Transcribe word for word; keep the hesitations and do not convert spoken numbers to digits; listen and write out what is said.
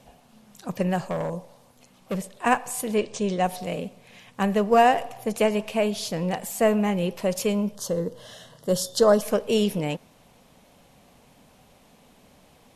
up in the hall. It was absolutely lovely. And the work, the dedication that so many put into this joyful evening.